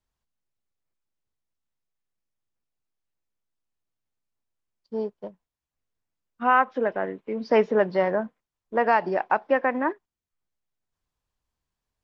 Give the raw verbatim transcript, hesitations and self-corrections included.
ठीक है, हाथ से लगा देती हूँ, सही से लग जाएगा। लगा दिया, अब क्या करना है?